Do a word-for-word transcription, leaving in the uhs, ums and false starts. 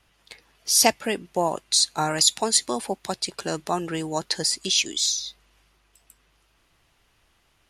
Separate boards are responsible for particular boundary waters issues.